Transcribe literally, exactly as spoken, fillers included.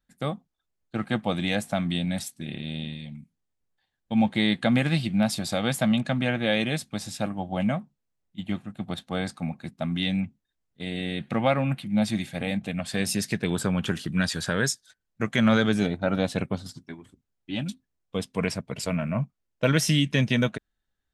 ¿no? Creo que podrías también, este, como que cambiar de gimnasio, ¿sabes? También cambiar de aires, pues es algo bueno. Y yo creo que pues puedes como que también eh, probar un gimnasio diferente. No sé si es que te gusta mucho el gimnasio, ¿sabes? Creo que no debes de dejar de hacer cosas que te gustan bien, pues por esa persona, ¿no? Tal vez sí te entiendo